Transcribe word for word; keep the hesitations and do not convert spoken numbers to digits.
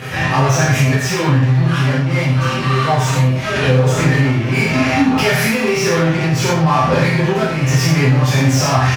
alla sanificazione di tutti gli ambienti dei nostri eh, ospedalieri, che a fine mese, insomma, ripetutamente si vedono senza